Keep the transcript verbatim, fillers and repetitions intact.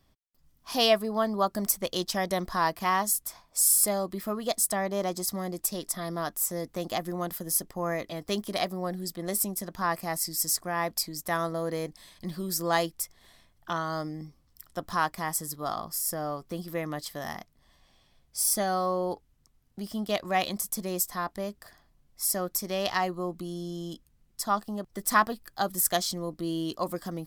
Hey everyone, welcome to the H R Den podcast. So before we get started, I just wanted to take time out to thank everyone for the support, and thank you to everyone who's been listening to the podcast, who's subscribed, who's downloaded, and who's liked um, the podcast as well. So thank you very much for that. So we can get right into today's topic. So today I will be talking, the topic of discussion will be overcoming